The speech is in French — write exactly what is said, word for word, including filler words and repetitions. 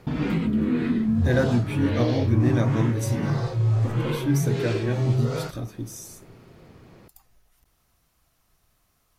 Elle a depuis abandonné la bande dessinée pour poursuivre sa carrière d'illustratrice.